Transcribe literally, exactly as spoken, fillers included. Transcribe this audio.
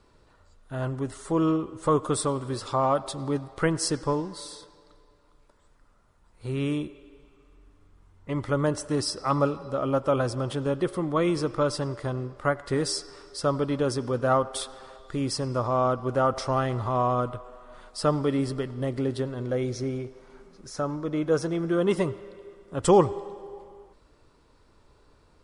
and with full focus of his heart, with principles, he implements this amal that Allah Ta'ala has mentioned. There are different ways a person can practice. Somebody does it without peace in the heart, without trying hard. Somebody is a bit negligent and lazy. Somebody doesn't even do anything at all.